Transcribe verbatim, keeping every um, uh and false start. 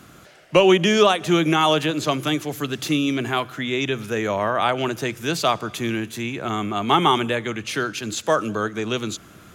But we do like to acknowledge it, and so I'm thankful for the team and how creative they are. I want to take this opportunity. Um, uh, my mom and dad go to church in Spartanburg. They live in